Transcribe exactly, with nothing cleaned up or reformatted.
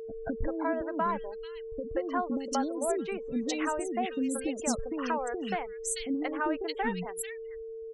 It's a part of the Bible that tells us about the Lord Jesus and how he saves us from the guilt and power of sin, and how we can serve him.